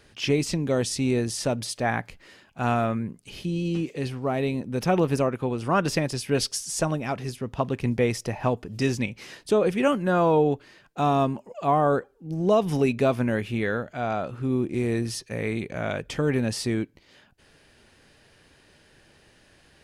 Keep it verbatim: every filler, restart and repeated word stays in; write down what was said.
Jason Garcia's Substack. Um, he is writing, the title of his article was Ron DeSantis Risks Selling Out His Republican Base to Help Disney. So if you don't know, um, our lovely governor here, uh, who is a uh, turd in a suit,